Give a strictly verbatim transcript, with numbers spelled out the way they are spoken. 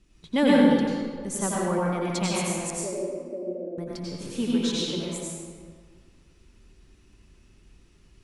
Noted, the subwarden and the chancellor went with feverish eagerness.